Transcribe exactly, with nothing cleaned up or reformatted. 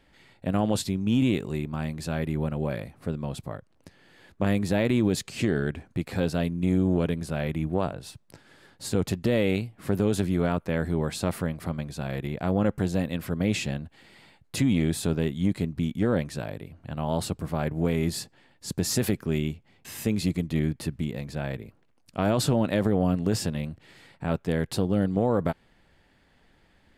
And almost immediately, my anxiety went away for the most part. My anxiety was cured because I knew what anxiety was. So today, for those of you out there who are suffering from anxiety, I want to present information to you so that you can beat your anxiety. And I'll also provide ways, specifically, things you can do to beat anxiety. I also want everyone listening out there to learn more about